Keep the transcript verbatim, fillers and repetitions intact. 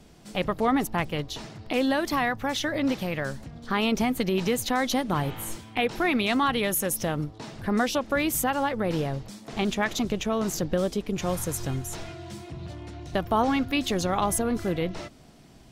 a performance package, a low tire pressure indicator, high-intensity discharge headlights, a premium audio system, commercial-free satellite radio, and traction control and stability control systems. The following features are also included: